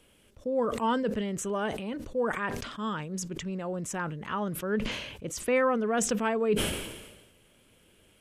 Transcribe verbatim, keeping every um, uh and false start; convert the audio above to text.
Poor on the peninsula and poor at times between Owen Sound and Allenford. It's fair on the rest of Highway